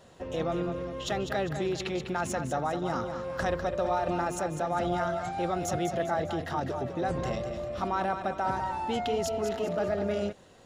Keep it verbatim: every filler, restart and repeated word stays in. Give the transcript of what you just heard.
एवं शंकर बीज कीटनाशक दवाइयाँ, खरपतवार नाशक दवाइयाँ एवं सभी प्रकार की खाद उपलब्ध है। हमारा पता पीके स्कूल के बगल में